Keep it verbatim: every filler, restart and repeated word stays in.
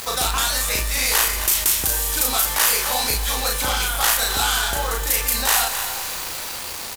For the holiday did. To my city, homie, doing twenty-five the line. Order picking up.